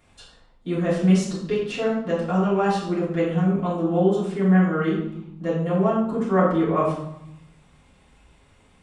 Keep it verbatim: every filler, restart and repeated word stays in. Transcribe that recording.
You have missed a picture that otherwise would have been hung on the walls of your memory that no one could rob you of.